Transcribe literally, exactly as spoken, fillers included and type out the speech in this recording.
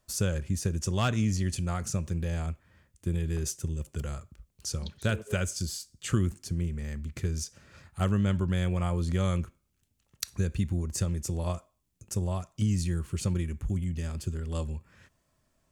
said. He said it's a lot easier to knock something down than it is to lift it up. So that that's just truth to me, man, because I remember, man, when I was young, that people would tell me it's a lot, it's a lot easier for somebody to pull you down to their level.